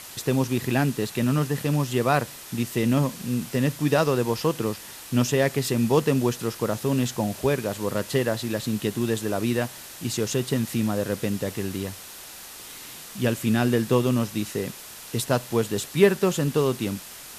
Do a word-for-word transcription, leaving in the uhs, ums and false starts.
estemos vigilantes, que no nos dejemos llevar. Dice, no, tened cuidado de vosotros, no sea que se emboten vuestros corazones con juergas, borracheras y las inquietudes de la vida y se os eche encima de repente aquel día. Y al final del todo nos dice, estad pues despiertos en todo tiempo,